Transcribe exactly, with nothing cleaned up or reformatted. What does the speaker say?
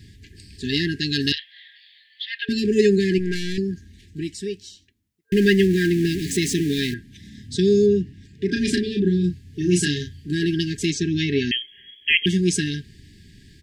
So ayan, natanggal na. So ito mga bro yung galing ng brake switch. Ito naman yung galing ng accessory wire. So itong isa mga bro, yung isa galing ng accessory wire yan. Tapos yung isa